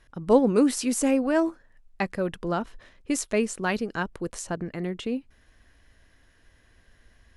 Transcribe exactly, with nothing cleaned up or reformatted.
"A bull moose, you say, Will?" echoed Bluff, his face lighting up with sudden energy.